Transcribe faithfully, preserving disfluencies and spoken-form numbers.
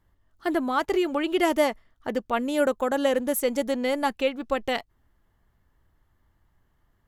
அந்த மாத்திரைய முழுங்கிடாத. அது பன்னியோட குடல்ல இருந்து செஞ்சதுன்னு நான் கேள்விப்பட்டேன்.